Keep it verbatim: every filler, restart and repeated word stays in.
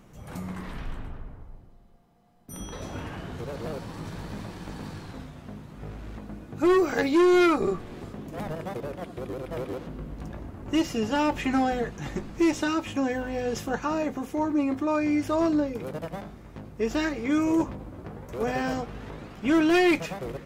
Who are you? This is optional area. This optional area is for high-performing employees only. Is that you? Well, you're late.